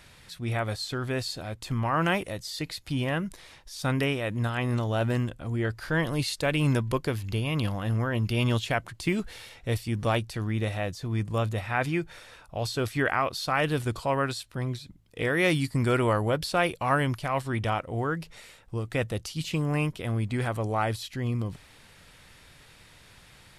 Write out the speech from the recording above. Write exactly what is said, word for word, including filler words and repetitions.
So we have a service uh, tomorrow night at six p.m., Sunday at nine and eleven. We are currently studying the book of Daniel, and we're in Daniel chapter two if you'd like to read ahead. So we'd love to have you. Also, if you're outside of the Colorado Springs area, you can go to our website, r m calvary dot org, look at the teaching link, and we do have a live stream of